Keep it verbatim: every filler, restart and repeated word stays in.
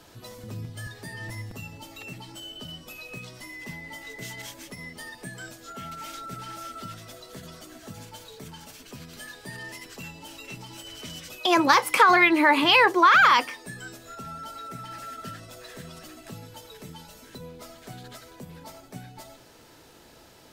And let's color in her hair black.